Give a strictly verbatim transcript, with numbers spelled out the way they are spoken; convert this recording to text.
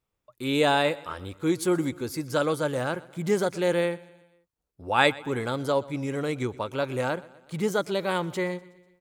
ए. I. आनीकय चड विकसीत जालो जाल्यार कितें जातलें रे? वायट परिणाम जावपी निर्णय घेवपाक लागल्यार कितें जातलें काय आमचें?